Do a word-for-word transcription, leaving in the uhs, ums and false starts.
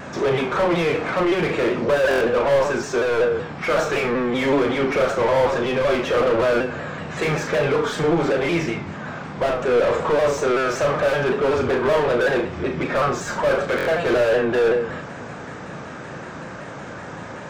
when you communi- communicate well and the horse is uh, trusting you and you trust the horse and you know each other well, things can look smooth and easy. But uh, of course uh, sometimes it goes a bit wrong and then it, it becomes quite spectacular, and uh,